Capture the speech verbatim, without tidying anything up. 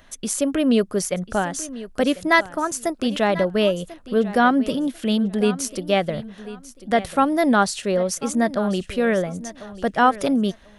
is simply mucus and pus, but if not constantly dried away, will gum the inflamed lids together. That from the nostrils is not only purulent, but often mixed